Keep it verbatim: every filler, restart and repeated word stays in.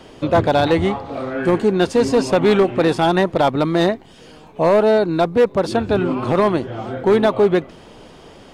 जनता करा लेगी, क्योंकि नशे से सभी लोग परेशान हैं, प्रॉब्लम में हैं और नब्बे परसेंट घरों में कोई ना कोई व्यक्ति